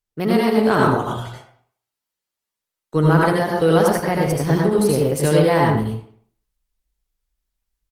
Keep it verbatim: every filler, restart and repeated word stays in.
Mene nyt aamualalle. Kun Magda katsoi lasta kädestä, hän tunsi, että se oli lämmin.